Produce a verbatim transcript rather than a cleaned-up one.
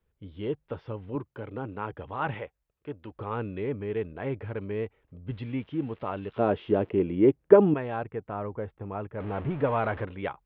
ये तसव्वुर करना नागवार है कि दुकान ने मेरे नए घर में बिजली की मुताल्लिका अशिया के लिए कम मयार के तारों का इस्तेमाल करना भी गवारा कर लिया।